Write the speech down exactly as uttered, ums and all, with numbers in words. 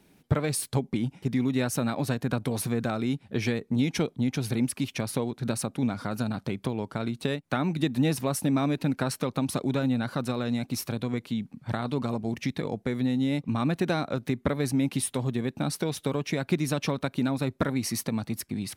prvé stopy, kedy ľudia sa naozaj teda dozvedali, že niečo, niečo z rímskych časov teda sa tu nachádza na tejto lokalite. Tam, kde dnes vlastne máme ten kastel, tam sa údajne nachádzal aj nejaký stredoveký hrádok alebo určité opevnenie. Máme teda tie prvé zmienky z toho devätnásteho storočia, kedy začal taký naozaj prvý systematický výskum.